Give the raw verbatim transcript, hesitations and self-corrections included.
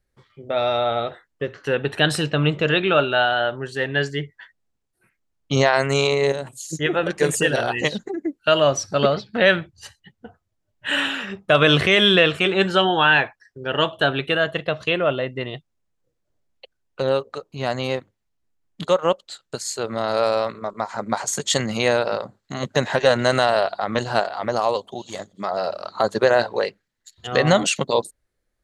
ب... بت... بتكنسل تمرينة الرجل ولا مش زي الناس دي؟ يعني يبقى بتكنسلها، بكنسلها احيانا. ماشي. خلاص خلاص فهمت. طب الخيل الخيل ايه نظامه معاك؟ جربت قبل كده تركب خيل ولا ايه الدنيا؟ آه، ج- يعني جربت، بس ما ما ما ح- ما حسيتش ان هي ممكن حاجه ان انا اعملها اعملها على طول، يعني ما اعتبرها هوايه لانها اه. مش متوفره.